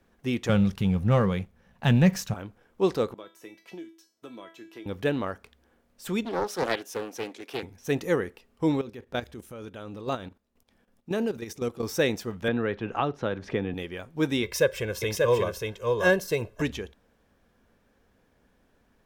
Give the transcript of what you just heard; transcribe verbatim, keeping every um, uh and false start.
the eternal king of Norway, and next time we'll talk about Saint Knut, the martyred king of Denmark. Sweden also had its own saintly king, Saint Erik, whom we'll get back to further down the line. None of these local saints were venerated outside of Scandinavia, with the exception of Saint Olaf, Saint Olaf and Saint Bridget.